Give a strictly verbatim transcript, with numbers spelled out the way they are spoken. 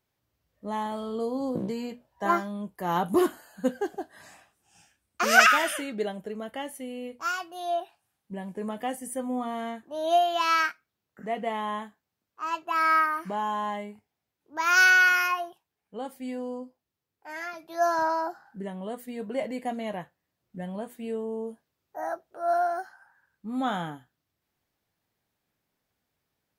lalu ditangkap. Terima kasih, bilang terima kasih. Tadi. Bilang terima kasih semua. Iya. Dadah. Dadah. Bye. Bye. Love you. Aduh. Bilang love you, beli di kamera. Bilang love you. Love you. Ma.